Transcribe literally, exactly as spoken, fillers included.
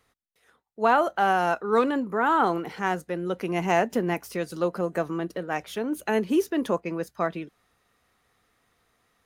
Well, uh, Ronan Brown has been looking ahead to next year's local government elections, and he's been talking with party